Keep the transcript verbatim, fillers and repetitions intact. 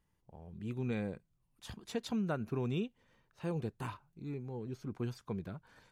어, 미군의 최첨단 드론이 사용됐다. 이 뭐 뉴스를 보셨을 겁니다.